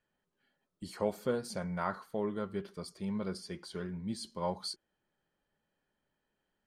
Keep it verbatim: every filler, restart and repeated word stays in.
Ich hoffe, sein Nachfolger wird das Thema des sexuellen Missbrauchs